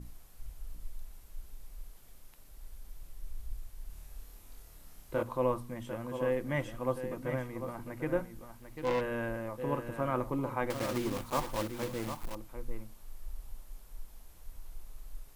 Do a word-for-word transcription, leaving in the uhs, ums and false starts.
طيب خلاص ماشي، انا شايف ماشي خلاص، يبقى تمام، يبقى احنا كده آه يعتبر اتفقنا على كل حاجة تقريبا، صح ولا في حاجة تاني؟